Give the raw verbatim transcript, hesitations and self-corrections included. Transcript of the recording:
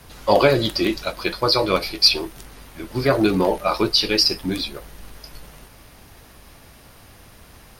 En réalité, après trois heures de réflexion, le Gouvernement a retiré cette mesure.